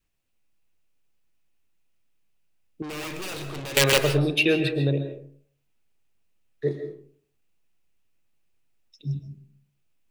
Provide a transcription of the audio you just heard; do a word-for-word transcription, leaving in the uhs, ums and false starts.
No, yo fui a la secundaria, me la pasé muy chido en mi secundaria. Sí, sí.